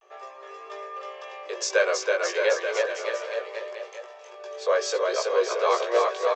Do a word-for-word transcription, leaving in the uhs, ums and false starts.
Instead of reading it. So I simply upload the document.